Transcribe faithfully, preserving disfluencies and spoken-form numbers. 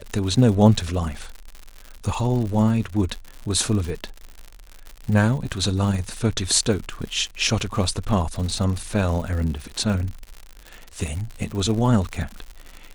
there was no want of life. The whole wide wood was full of it. Now it was a lithe, furtive stoat which shot across the path on some fell errand of its own. Then it was a wildcat.